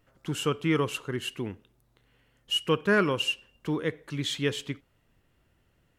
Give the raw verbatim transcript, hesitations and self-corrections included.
του Σωτήρος Χριστού. Στο τέλος του εκκλησιαστικού